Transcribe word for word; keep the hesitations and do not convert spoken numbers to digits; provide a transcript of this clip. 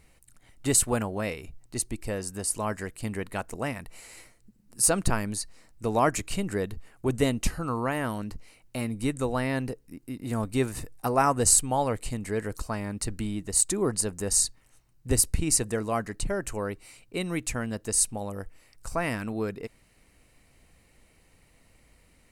just went away just because this larger kindred got the land. Sometimes the larger kindred would then turn around and give the land, you know, give allow this smaller kindred or clan to be the stewards of this this piece of their larger territory, in return that this smaller clan would